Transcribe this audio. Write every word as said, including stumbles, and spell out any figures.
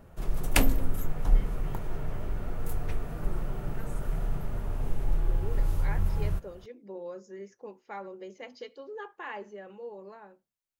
Aqui é tão de boas, eles co- falam bem certinho, é tudo na paz e amor lá.